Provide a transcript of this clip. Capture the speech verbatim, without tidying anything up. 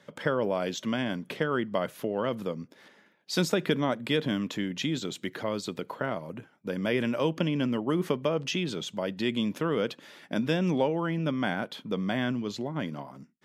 a paralyzed man carried by four of them. Since they could not get him to Jesus because of the crowd, they made an opening in the roof above Jesus by digging through it, and then lowering the mat the man was lying on.